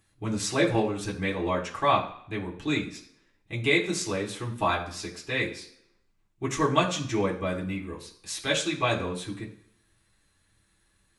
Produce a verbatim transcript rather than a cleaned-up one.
When the slaveholders had made a large crop, they were pleased, and gave the slaves from five to six days, which were much enjoyed by the Negroes, especially by those who could